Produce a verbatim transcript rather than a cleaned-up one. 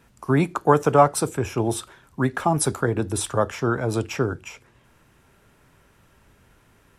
Greek Orthodox officials reconsecrated the structure as a church.